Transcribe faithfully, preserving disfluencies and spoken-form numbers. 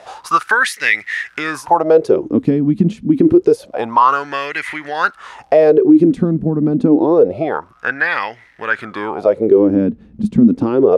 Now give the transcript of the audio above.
So the first thing is Portamento. Okay, we can we can put this in mono mode if we want, and we can turn Portamento on here. And now what I can do is I can go ahead, just turn the time up,